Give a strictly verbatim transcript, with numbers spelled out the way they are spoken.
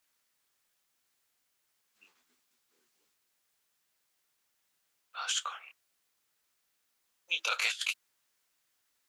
確かに。見た景色。